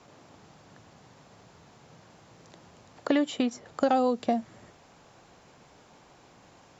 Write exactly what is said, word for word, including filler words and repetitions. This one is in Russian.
включить караоке